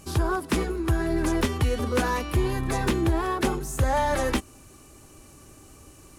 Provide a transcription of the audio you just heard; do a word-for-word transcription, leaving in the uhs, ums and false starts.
Жовті мальви під блакитним небом серед